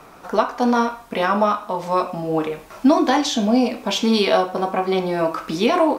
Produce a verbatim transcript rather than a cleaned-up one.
Клактона прямо в море. Ну, дальше мы пошли по направлению к Пьеру,